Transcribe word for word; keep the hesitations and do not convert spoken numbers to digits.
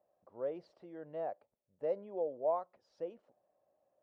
grace to your neck. Then you will walk safely.